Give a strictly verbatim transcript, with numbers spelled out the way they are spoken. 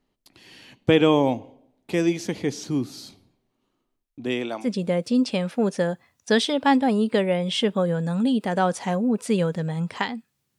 Pero, ¿qué dice Jesús de el amor? 自己的金钱负责，则是判断一个人是否有能力达到财务自由的门槛。